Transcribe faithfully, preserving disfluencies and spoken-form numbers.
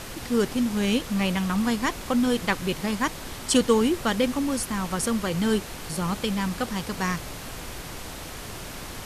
Thừa Thiên Huế, ngày nắng nóng gay gắt, có nơi đặc biệt gay gắt. Chiều tối và đêm có mưa rào và dông vài nơi, gió Tây Nam cấp hai, cấp ba.